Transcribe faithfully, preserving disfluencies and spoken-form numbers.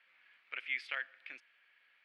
But if you start